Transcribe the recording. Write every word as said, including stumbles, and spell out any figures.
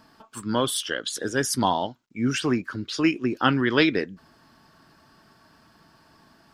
of most strips is a small, usually completely unrelated